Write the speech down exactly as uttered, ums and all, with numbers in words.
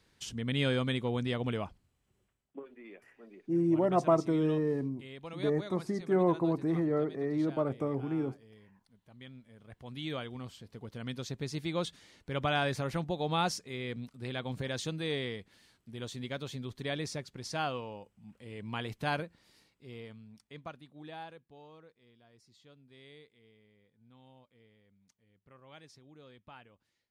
Bienvenido, Domenico, buen día, ¿cómo le va? Buen día, buen día. Y bueno, bueno aparte de, eh, bueno, a, de estos sitios, como te dije, yo he ido para Estados Unidos. Eh, también eh, respondido a algunos este, cuestionamientos específicos, pero para desarrollar un poco más, eh, desde la Confederación de, de los Sindicatos Industriales se ha expresado eh, malestar, eh, en particular por eh, la decisión de eh, no eh, eh, prorrogar el seguro de paro.